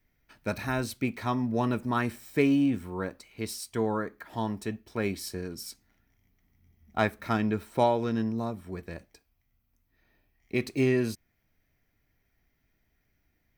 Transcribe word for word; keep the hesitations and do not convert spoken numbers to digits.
that has become one of my favorite historic haunted places. I've kind of fallen in love with it. It is